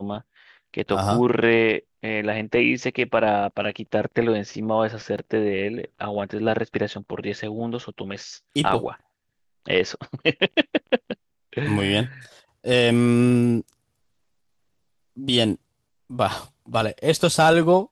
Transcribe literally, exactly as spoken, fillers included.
síntoma que te Ajá. ocurre. Eh, la gente dice que para, para quitártelo de encima o deshacerte de él, aguantes la respiración por diez segundos o tomes Hipo. agua. Eso. Muy bien. Em, bien. Va, vale. Esto es algo